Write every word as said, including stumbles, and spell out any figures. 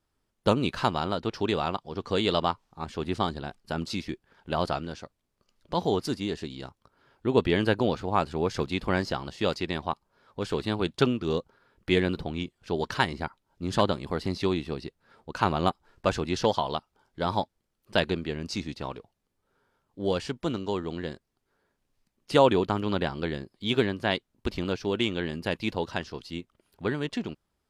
等你看完了，都处理完了，我说可以了吧？啊，手机放起来，咱们继续聊咱们的事儿。包括我自己也是一样，如果别人在跟我说话的时候，我手机突然响了，需要接电话，我首先会征得别人的同意，说我看一下，您稍等一会儿，先休息休息。我看完了，把手机收好了，然后再跟别人继续交流。我是不能够容忍交流当中的两个人，一个人在不停的说，另一个人在低头看手机。我认为这种